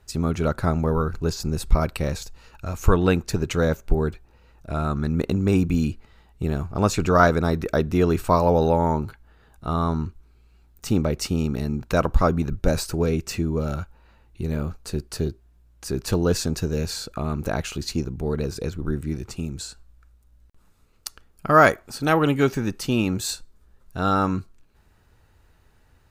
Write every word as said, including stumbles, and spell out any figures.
fantasy mojo dot com, where we're listening to this podcast, uh, for a link to the draft board. Um, and, and maybe, you know, unless you're driving, I'd ideally follow along um, team by team, and that'll probably be the best way to, uh, you know, to to to, to listen to this, um, to actually see the board as, as we review the teams. All right, so now we're going to go through the teams. Um,